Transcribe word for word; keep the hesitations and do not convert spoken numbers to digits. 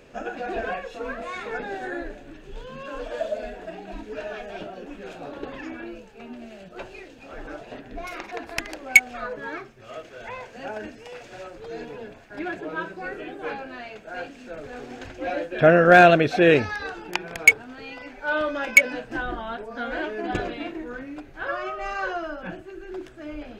You want some popcorn? So nice. Thank you so much. Turn it around, let me see. Oh my goodness, how awesome. That's funny. I know. This is insane.